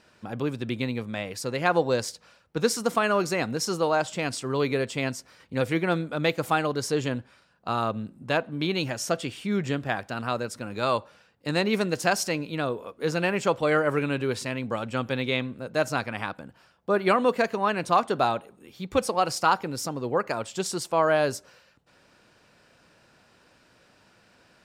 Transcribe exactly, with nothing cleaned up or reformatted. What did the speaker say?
I believe at the beginning of May. So they have a list, but this is the final exam. This is the last chance to really get a chance. You know, if you're going to make a final decision, um, that meeting has such a huge impact on how that's going to go. And then even the testing, you know, is an N H L player ever going to do a standing broad jump in a game? That's not going to happen. But Jarmo Kekalainen talked about, he puts a lot of stock into some of the workouts, just as far as